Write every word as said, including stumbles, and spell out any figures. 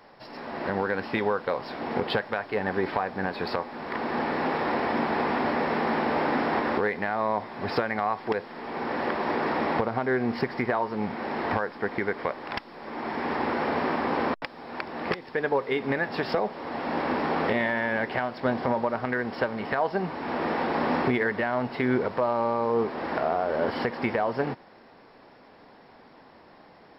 and we're going to see where it goes. We'll check back in every five minutes or so. Right now we're starting off with about one hundred sixty thousand parts per cubic foot. Okay, it's been about eight minutes or so, and our counts went from about one hundred seventy thousand. We are down to about uh, sixty thousand.